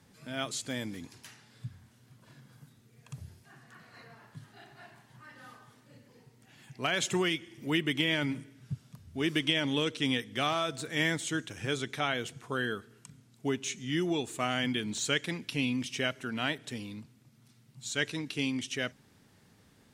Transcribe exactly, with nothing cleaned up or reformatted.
Outstanding. Last week we began we began looking at God's answer to Hezekiah's prayer, which you will find in Second Kings chapter nineteen. Second Kings chapter